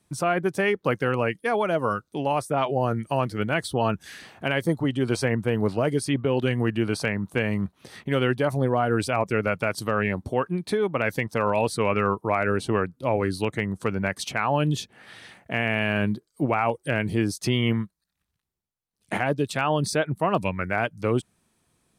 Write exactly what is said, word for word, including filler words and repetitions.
inside the tape. Like they're like, yeah, whatever, lost that one, on to the next one. And I think we do the same thing with legacy building. We do the same thing. You know, there are definitely riders out there that that's very important to, but I think there are also other riders who are always looking for the next challenge. And Wout and his team had the challenge set in front of them, and that those